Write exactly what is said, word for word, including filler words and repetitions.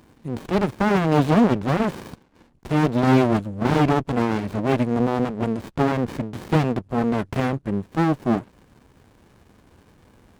Instead of following his own advice, Ted lay with wide open eyes, awaiting the moment when the storm should descend upon their camp in full force.